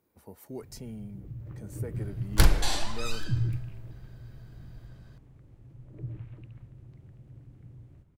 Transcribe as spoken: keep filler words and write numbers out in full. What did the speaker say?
For fourteen consecutive years. Never